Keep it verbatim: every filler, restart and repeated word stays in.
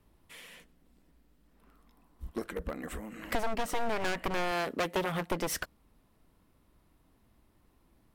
Look it up on your phone. Because I'm guessing they're not gonna, like, they don't have to disclose